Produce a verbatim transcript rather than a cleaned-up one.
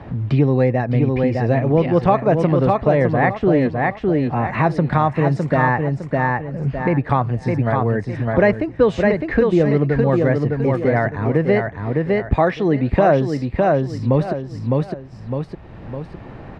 deal away that many deal away pieces. That many I, we'll, we'll talk about we'll, some we'll of those players. I actually, actually uh, have some confidence, have some confidence that, that maybe confidence isn't the right word, but I think Bill Schmidt could be a little bit more aggressive if they are out of it. Out of it, partially because because most most most most.